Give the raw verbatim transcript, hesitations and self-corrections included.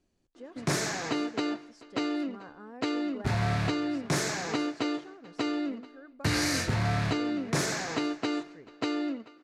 Just as I looked up the steps, my eyes were glad to see Miss Shaughnessy in her body near the street.